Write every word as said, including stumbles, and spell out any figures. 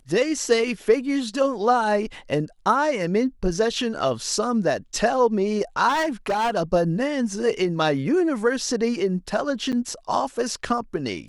They say figures don't lie, and I am in possession of some that tell me I've got a bonanza in my University Intelligence Office company.